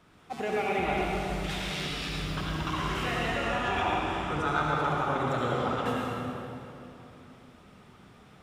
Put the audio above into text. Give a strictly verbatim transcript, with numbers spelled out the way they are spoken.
Berapa kali mas? Rencana mau